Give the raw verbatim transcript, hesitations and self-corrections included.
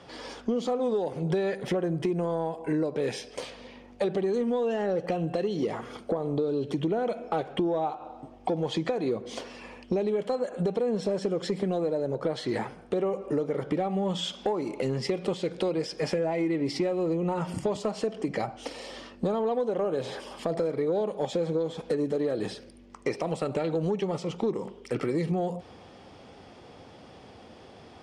Un saludo de Florentino López. El periodismo de alcantarilla, cuando el titular actúa como sicario. La libertad de prensa es el oxígeno de la democracia, pero lo que respiramos hoy en ciertos sectores es el aire viciado de una fosa séptica. Ya no hablamos de errores, falta de rigor o sesgos editoriales. Estamos ante algo mucho más oscuro, el periodismo